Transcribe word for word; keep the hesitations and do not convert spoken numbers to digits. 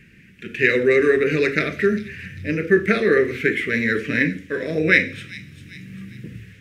The tail rotor of a helicopter and the propeller of a fixed-wing airplane are all wings.